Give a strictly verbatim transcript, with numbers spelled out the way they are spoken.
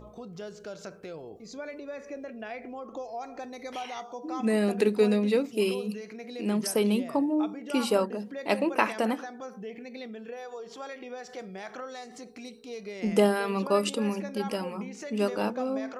खुद जज कर सकते हो। इस वाले डिवाइस के अंदर नाइट मोड को ऑन करने के बाद आपको काफी Outro que eu não joguei. देखने के लिए Não मिल sei जाती nem है। como अभी जो que आपको joga. डिस्प्ले के É com ऊपर carta, कैमरा né? सैंपल्स देखने के लिए मिल रहे हैं वो इस वाले डिवाइस के मैक्रो लेंस से क्लिक किए गए हैं। तो Dama, इस वाले gosto डिवाइस के muito अंदर de आपको dama. डिसेंट लेवल का Jogava मैक्रो